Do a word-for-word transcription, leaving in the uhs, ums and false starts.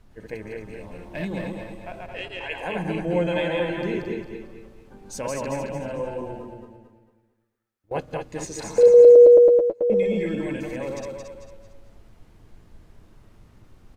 Your favorite alien. Anyway, I, I, I, that would be more than I already did. So I don't know what, what this is. I knew you were going to fail it.